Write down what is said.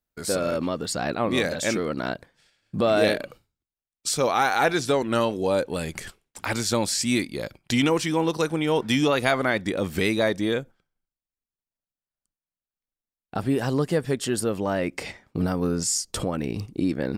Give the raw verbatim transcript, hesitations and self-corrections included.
the side. mother side. I don't know yeah, if that's and, true or not. But yeah. So I, I just don't know what, like, I just don't see it yet. Do you know what you're going to look like when you're old? Do you, like, have an idea, a vague idea? I, be, I look at pictures of, like, when I was twenty even,